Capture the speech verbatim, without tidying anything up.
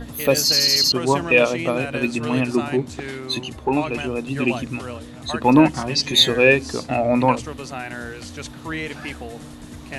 facile et à réparer avec des moyens locaux, ce qui prolonge la durée de vie de l'équipement. Cependant, un risque serait qu'en rendant